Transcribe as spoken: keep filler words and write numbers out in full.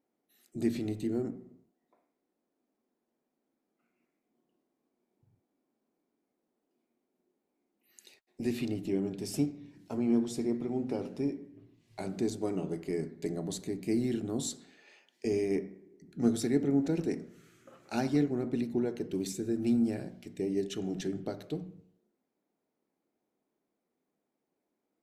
Definitivamente. Definitivamente sí. A mí me gustaría preguntarte, antes, bueno, de que tengamos que, que irnos, eh, me gustaría preguntarte, ¿hay alguna película que tuviste de niña que te haya hecho mucho impacto?